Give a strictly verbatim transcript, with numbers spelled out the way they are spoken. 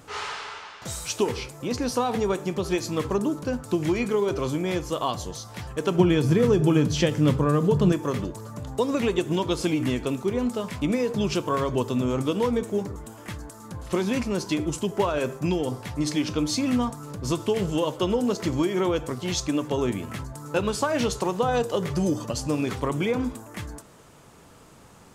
Что ж, если сравнивать непосредственно продукты, то выигрывает, разумеется, Asus. Это более зрелый, более тщательно проработанный продукт. Он выглядит много солиднее конкурента, имеет лучше проработанную эргономику, в производительности уступает, но не слишком сильно, зато в автономности выигрывает практически наполовину. эм эс ай же страдает от двух основных проблем.